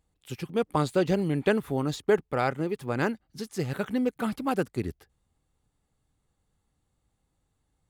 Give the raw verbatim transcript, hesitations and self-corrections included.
ژٕ چھُکھٕ مےٚ پنژتأجی ہَن مِنٹن فونس پٮ۪ٹھ پیارنٲوتھ ونان ز ژٕ ہیککھ نہٕ مےٚ کانٛہہ تہ مدد کٔرتھ؟